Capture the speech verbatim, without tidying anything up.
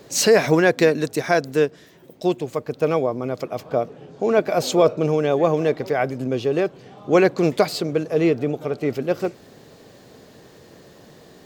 صحيح هناك الاتحاد قوته فك التنوع معنا في الأفكار، هناك أصوات من هنا وهناك في عديد المجالات، ولكن تحسم بالآلية الديمقراطية في الآخر.